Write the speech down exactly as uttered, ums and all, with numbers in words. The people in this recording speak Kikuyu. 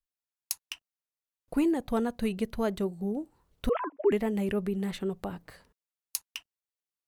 Kwĩna twana tũingĩ twa njogu tũrakũrĩra Nairobi National Park.